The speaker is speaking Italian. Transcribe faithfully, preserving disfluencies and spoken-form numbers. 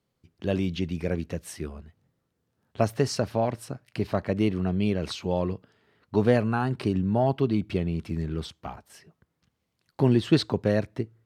la legge di gravitazione. La stessa forza che fa cadere una mela al suolo governa anche il moto dei pianeti nello spazio. Con le sue scoperte